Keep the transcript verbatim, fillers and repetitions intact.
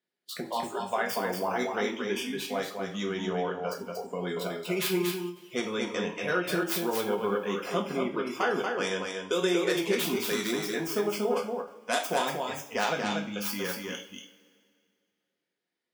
can offer advice on a wide range of issues like reviewing your investment portfolio's allocation, handling an inheritance, rolling over a company retirement plan, building education savings, and so much more. That's why it's gotta be B C F P.